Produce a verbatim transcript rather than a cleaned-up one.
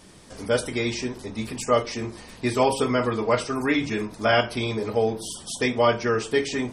investigation and deconstruction. He is also a member of the Western Region Lab Team and holds statewide jurisdiction